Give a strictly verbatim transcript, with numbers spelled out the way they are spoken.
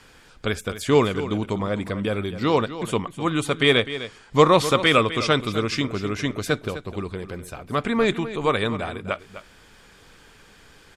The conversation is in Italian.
prestazione, aver dovuto magari cambiare regione, insomma voglio sapere, vorrò sapere all'ottocento zero cinque zero cinque sette otto quello che ne pensate. Ma prima di tutto vorrei andare da